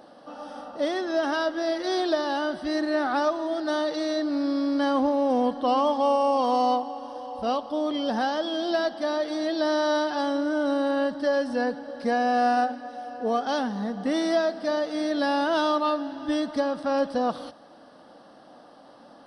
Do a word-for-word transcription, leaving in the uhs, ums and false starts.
اذهب إلى فرعون إنه طغى فقل هل لك إلى أن تزكى وأهديك إلى ربك فتخشى